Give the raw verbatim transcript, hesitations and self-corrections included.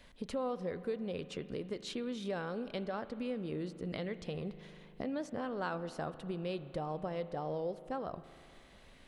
He told her good-naturedly that she was young and ought to be amused and entertained, and must not allow herself to be made dull by a dull old fellow.